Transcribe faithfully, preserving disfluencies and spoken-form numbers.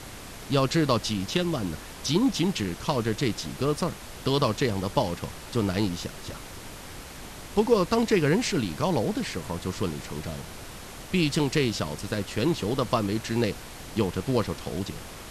要知道几千万呢，仅仅只靠着这几个字儿得到这样的报酬就难以想象。不过当这个人是李高楼的时候就顺理成章了，毕竟这小子在全球的范围之内有着多少仇家，